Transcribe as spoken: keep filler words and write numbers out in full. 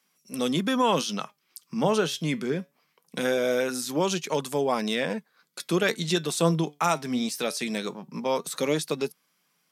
No niby można. Możesz niby e, złożyć odwołanie, które idzie do sądu administracyjnego, bo skoro jest to de-